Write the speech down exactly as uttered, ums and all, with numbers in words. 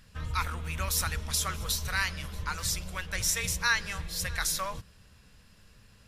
A Rubirosa le pasó algo extraño. A los cincuenta y seis años se casó.